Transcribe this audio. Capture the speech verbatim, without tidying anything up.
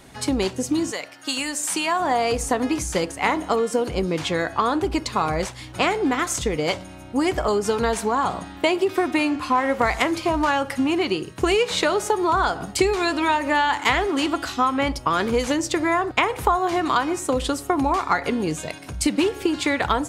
to make this music. He used C L A seventy-six and Ozone Imager on the guitars and mastered it with Ozone as well. Thank you for being part of our M T M Y L community. Please show some love to Rudraga and leave a comment on his Instagram and follow him on his socials for more art and music. To be featured on